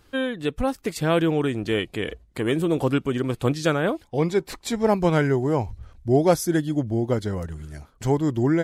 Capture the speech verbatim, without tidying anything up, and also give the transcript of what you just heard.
이제 플라스틱 재활용으로 이제 이렇게, 이렇게 왼손은 거들 뿐 이러면서 던지잖아요. 언제 특집을 한번 하려고요. 뭐가 쓰레기고 뭐가 재활용이냐. 저도 놀란